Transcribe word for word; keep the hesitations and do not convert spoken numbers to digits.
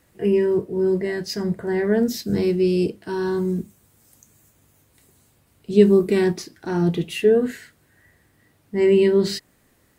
you will get some clearance. Maybe um, you will get uh, the truth. Maybe you will see